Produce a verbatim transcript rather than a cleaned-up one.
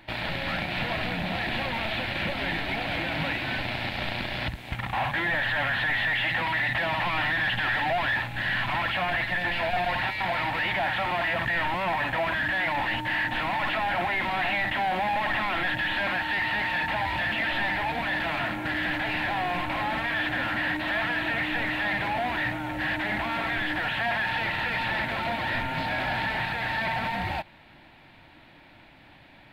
I'll do that, seven six six. He told me to telephone the minister. Good morning. I'm going to try to get in there one more time with him, but he got somebody up there mowing doing their thing on me. So I'm going to try to wave my hand to him one more time, Mister seven six six, and tell him that you said good morning to him. Hey, um, Prime Minister, seven six six said good morning. Hey, Prime Minister, seven six six said good morning. seven six six said good morning.